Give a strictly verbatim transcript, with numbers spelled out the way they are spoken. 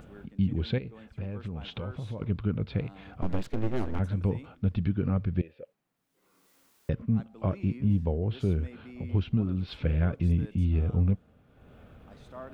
i U S A. Hvad er det for nogle stoffer, folk er begyndt at tage, og hvad skal vi være opmærksom på, når de begynder at bevæge sig og ind i vores uh, rusmiddelsfære i, i uh, ungdom.